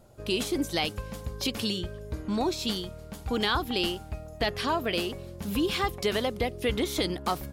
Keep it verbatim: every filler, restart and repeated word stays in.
Locations like Chikli, Moshi, Punavle, Tathavade, we have developed a tradition of